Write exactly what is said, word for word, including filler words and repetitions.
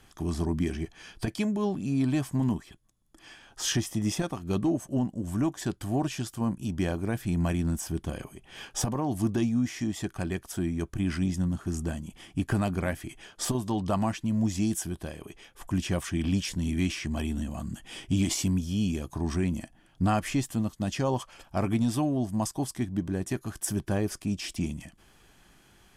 зарубежья. Таким был и Лев Мнухин. С шестидесятых годов он увлекся творчеством и биографией Марины Цветаевой, собрал выдающуюся коллекцию ее прижизненных изданий, иконографии, создал домашний музей Цветаевой, включавший личные вещи Марины Ивановны, ее семьи и окружения. На общественных началах организовывал в московских библиотеках цветаевские чтения.